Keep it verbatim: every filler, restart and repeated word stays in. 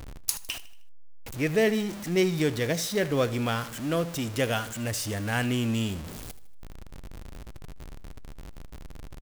Githeri nĩ irio njega cia andũ agima no ti njega na ciana nini.